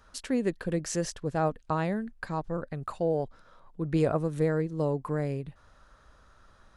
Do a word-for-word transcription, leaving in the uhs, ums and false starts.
industry that could exist without iron, copper, and coal would be of a very low grade.